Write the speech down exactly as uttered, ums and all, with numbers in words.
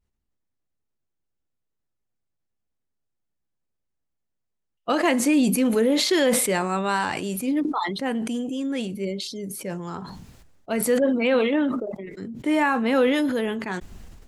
我感觉已经不是涉嫌了吧，已经是板上钉钉的一件事情了。我觉得没有任何人，对呀，没有任何人敢。